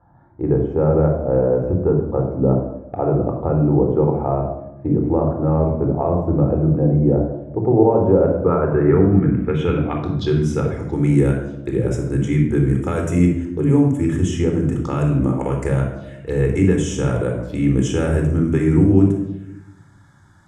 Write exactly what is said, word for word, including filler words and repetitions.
إلى الشارع، ستة قتلى على الأقل وجرحى في إطلاق نار في العاصمة اللبنانية. تطورات جاءت بعد يوم من فشل عقد جلسة حكومية برئاسة نجيب ميقاتي، واليوم في خشية من انتقال المعركة إلى الشارع في مشاهد من بيروت